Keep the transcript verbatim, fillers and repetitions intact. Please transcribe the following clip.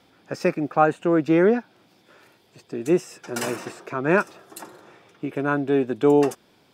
a second closed storage area. Just do this and those just come out. You can undo the door